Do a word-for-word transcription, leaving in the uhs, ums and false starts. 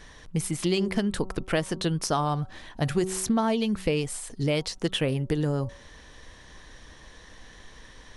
Missus Lincoln took the President's arm and with smiling face led the train below.